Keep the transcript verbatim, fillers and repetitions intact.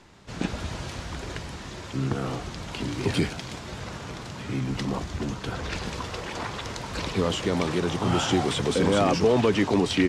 Não, que merda. O quê? Filho de uma puta. Eu acho que é a mangueira de combustível, se você não se É a bomba de combustível.